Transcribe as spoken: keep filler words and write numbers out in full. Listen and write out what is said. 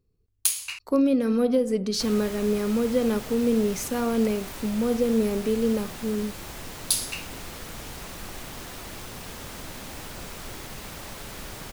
Kumi na moja zidisha mara mia moja na kumi ni sawa na elfu moja mia mbili na kumi.